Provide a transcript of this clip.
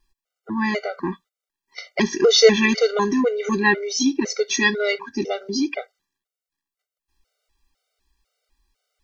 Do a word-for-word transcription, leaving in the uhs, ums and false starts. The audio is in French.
Ouais, d'accord. Est-ce que j'allais te demander au niveau de la musique, est-ce que tu aimes écouter de la musique?